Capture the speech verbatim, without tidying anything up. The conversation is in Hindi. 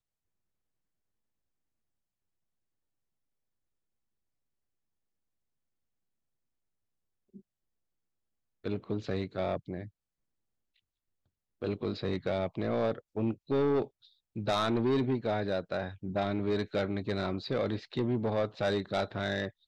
बिल्कुल सही कहा आपने। बिल्कुल सही कहा आपने। और उनको दानवीर भी कहा जाता है, दानवीर कर्ण के नाम से। और इसके भी बहुत सारी गाथाएं